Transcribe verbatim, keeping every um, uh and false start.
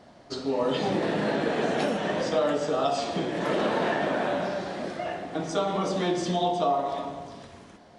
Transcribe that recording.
Sorry, Sas. And some of us made small talk.